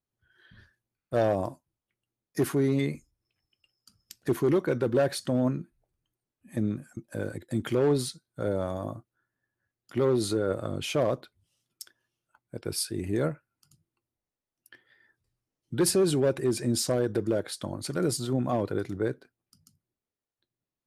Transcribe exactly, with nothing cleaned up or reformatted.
Uh, if we if we look at the Blackstone in uh, in close uh, close uh, shot, let us see here. This is what is inside the Blackstone. So let us zoom out a little bit.